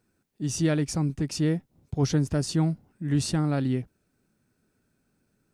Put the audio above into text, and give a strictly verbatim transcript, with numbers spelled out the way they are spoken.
Ici Alexandre Texier, prochaine station, Lucien Lallier.